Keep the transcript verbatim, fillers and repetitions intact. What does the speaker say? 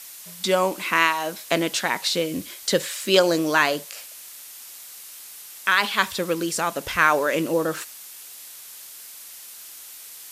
don't have an attraction to feeling like I have to release all the power in order